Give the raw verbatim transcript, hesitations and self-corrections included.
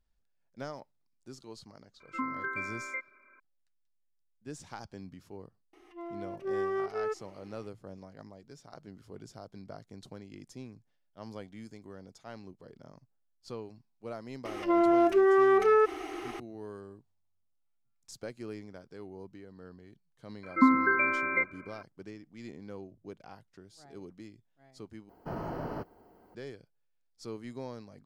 Now, this goes to my next question, right? Because this this happened before, you know. And I asked another friend, like, I'm like, this happened before. This happened back in twenty eighteen. I was like, do you think we're in a time loop right now? So what I mean by that, in twenty eighteen, people were speculating that there will be a mermaid coming out soon and she will be black, but they we didn't know what actress right. it would be. Right. So people, Zendaya. So if you go on like